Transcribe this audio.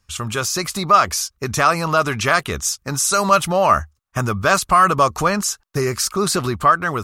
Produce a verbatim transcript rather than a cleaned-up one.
from just sixty bucks, Italian leather jackets, and so much more. And the best part about Quince, they exclusively partner with